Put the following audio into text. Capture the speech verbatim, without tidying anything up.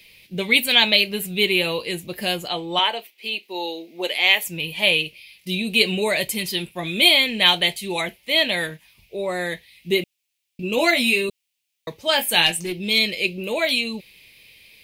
The reason I made this video is because a lot of people would ask me, hey, do you get more attention from men now that you are thinner? Or did men ignore you? Or plus size, did men ignore you